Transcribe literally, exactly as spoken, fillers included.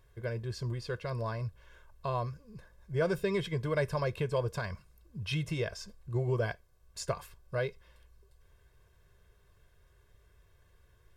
You're going to do some research online. Um, the other thing is you can do what I tell my kids all the time. G T S. Google that stuff, right?